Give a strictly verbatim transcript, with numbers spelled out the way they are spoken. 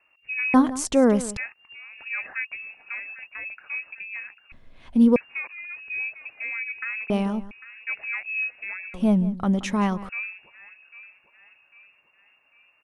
not stirrest, and he will nail him on the trial.